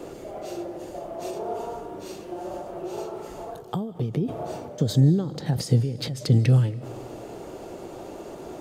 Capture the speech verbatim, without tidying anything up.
Our baby does not have severe chest indrawing.